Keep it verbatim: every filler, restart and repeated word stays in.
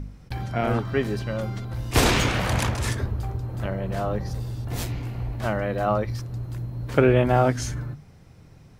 Uh, the previous round. Alright, Alex. Alright, Alex. Put it in, Alex.